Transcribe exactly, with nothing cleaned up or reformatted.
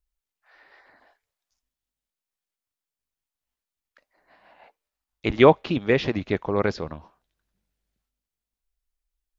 E gli occhi invece di che colore sono?